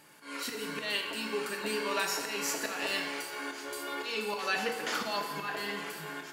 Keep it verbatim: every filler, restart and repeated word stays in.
Chitty bang, evil Knievel, I stay stuntin'. AWOL, I hit the cough button.